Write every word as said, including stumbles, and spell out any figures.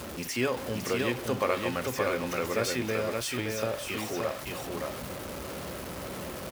Inició un proyecto para comerciar entre Brasil, Suiza y Jura.